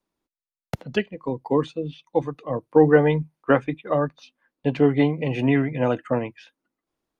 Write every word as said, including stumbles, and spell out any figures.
The technical courses offered are programming, graphic arts, networking, engineering and electronics.